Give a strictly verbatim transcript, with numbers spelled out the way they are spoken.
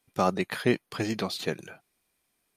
par décret présidentiel.